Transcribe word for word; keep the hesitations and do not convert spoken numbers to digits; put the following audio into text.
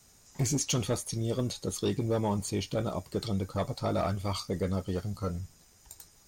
Es ist schon faszinierend, dass Regenwürmer und Seesteine abgetrennte Körperteile einfach regenerieren können.